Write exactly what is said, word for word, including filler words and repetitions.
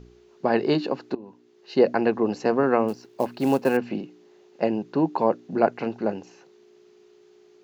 By the age of two, she had undergone several rounds of chemotherapy and two cord blood transplants.